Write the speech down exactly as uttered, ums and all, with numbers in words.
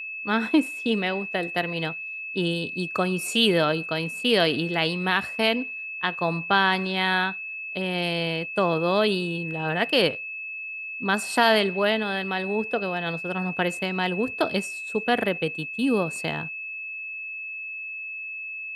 Ay, sí, me gusta el término. Y, y coincido, y coincido. Y la imagen acompaña eh, todo. Y la verdad que más allá del bueno o del mal gusto, que bueno, a nosotros nos parece de mal gusto, es súper repetitivo. O sea,